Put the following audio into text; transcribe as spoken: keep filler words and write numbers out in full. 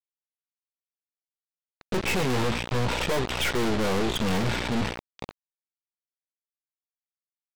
Okay, let's uh, float through those now.